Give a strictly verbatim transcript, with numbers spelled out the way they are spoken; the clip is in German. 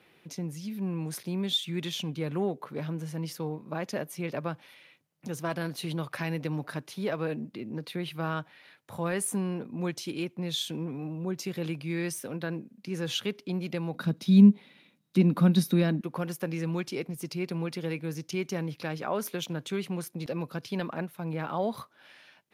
intensiven muslimisch-jüdischen Dialog. Wir haben das ja nicht so weitererzählt, aber das war dann natürlich noch keine Demokratie, aber natürlich war Preußen multiethnisch, multireligiös und dann dieser Schritt in die Demokratien, den konntest du ja, du konntest dann diese Multiethnizität und Multireligiosität ja nicht gleich auslöschen. Natürlich mussten die Demokratien am Anfang ja auch